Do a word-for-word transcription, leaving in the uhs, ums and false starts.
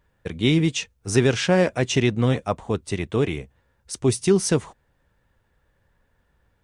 Сергеевич, завершая очередной обход территории, спустился в